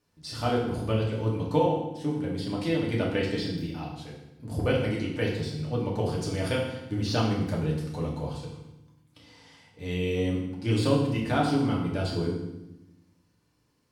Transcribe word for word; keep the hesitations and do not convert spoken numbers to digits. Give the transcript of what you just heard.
היא צריכה להיות מחוברת לעוד מקור, שוב, למי שמכיר, נגיד הפלייסטיישן וי אר, שמחוברת נגיד לפלייסטיישן, עוד מקור חיצוני אחר, ומשם היא מקבלת את כל הכוח שלו. גרסאות בדיקה, שוב, מהמידע שהוא